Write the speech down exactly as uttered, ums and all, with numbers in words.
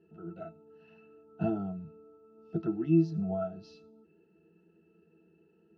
heard that. Um, but the reason was